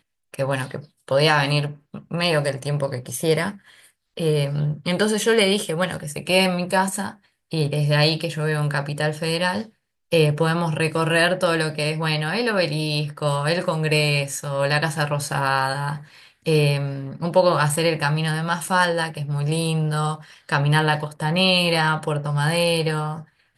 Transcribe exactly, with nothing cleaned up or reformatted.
que bueno, que podía venir medio que el tiempo que quisiera. Eh, entonces yo le dije, bueno, que se quede en mi casa y desde ahí que yo vivo en Capital Federal, eh, podemos recorrer todo lo que es, bueno, el obelisco, el Congreso, la Casa Rosada, eh, un poco hacer el camino de Mafalda, que es muy lindo, caminar la Costanera, Puerto Madero.